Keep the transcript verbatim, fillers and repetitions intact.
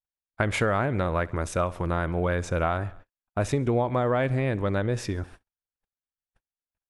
I'm sure I am not like myself when I am away, said I. I seem to want my right hand when I miss you.